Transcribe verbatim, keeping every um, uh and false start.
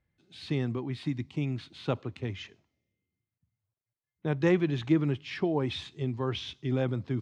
sin, but we see the king's supplication. Now, David is given a choice in verse eleven through